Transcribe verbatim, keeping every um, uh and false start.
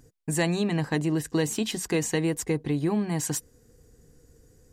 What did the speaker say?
За ними находилась классическая советская приёмная со